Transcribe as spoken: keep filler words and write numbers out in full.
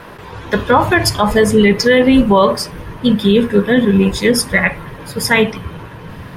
The profits of his literary works he gave to the religious tract society.